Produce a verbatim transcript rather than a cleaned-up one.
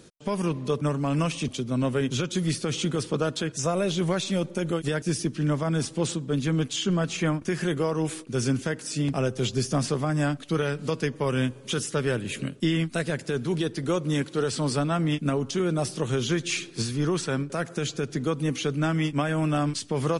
Powrót do normalności czy do nowej rzeczywistości gospodarczej zależy właśnie od tego, w jak dyscyplinowany sposób będziemy trzymać się tych rygorów dezynfekcji, ale też dystansowania, które do tej pory przedstawialiśmy. I tak jak te długie tygodnie, które są za nami, nauczyły nas trochę żyć z wirusem, tak też te tygodnie przed nami mają nam z powrotem